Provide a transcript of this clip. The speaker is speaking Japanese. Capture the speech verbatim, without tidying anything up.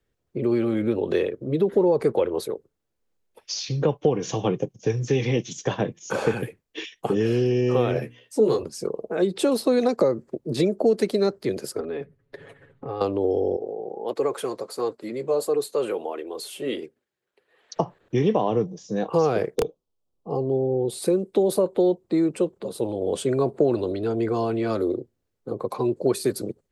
いろいろいるので、見どころは結構ありますよ。シンガポールサファリとか全然イメージつかないですはね。い。あ、はえい。えそうなんですよ。あ一応そういうなんか人工的なっていうんですかね。あの、アトラクションがたくさんあって、ユニバーサル・スタジオもありますし、あ、ユニバあるんですね、あそこはい。って。あの、セントーサ島っていうちょっとそのシンガポールの南側にあるなんか観光施設み